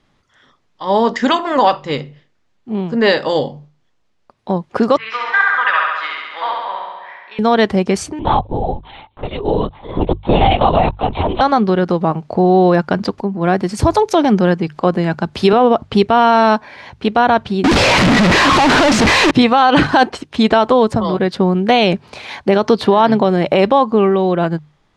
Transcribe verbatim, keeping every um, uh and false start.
어, 들어본 것 같아. 응. 근데, 어. 어, 그것, 되게 신나는 노래 맞지? 어, 어. 이 노래 되게 신나고, 그리고 플레이가 약간 잔잔한 노래도 많고, 약간 조금 뭐라 해야 되지? 서정적인 노래도 있거든. 약간 비바, 비바, 비바라 비, 비바라 비다도 참 어, 노래 좋은데, 내가 또 좋아하는 응. 거는 에버글로우라는